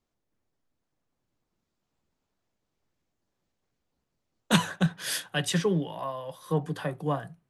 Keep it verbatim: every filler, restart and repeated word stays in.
啊，其实我喝不太惯，